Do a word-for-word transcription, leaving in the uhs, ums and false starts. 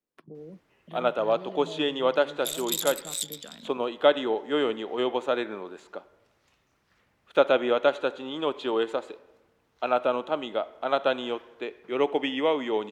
あなたは常しえに私たちを怒り、その怒りを世々に及ぼされるのですか。再び私たちに命を得させ、あなたの民があなたによって喜び祝うように